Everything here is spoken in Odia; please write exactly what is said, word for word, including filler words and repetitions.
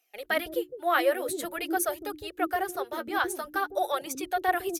ଜାଣିପାରେ କି ମୋ ଆୟର ଉତ୍ସଗୁଡ଼ିକ ସହିତ କି ପ୍ରକାର ସମ୍ଭାବ୍ୟ ଆଶଙ୍କା ଓ ଅନିଶ୍ଚିତତା ରହିଛି?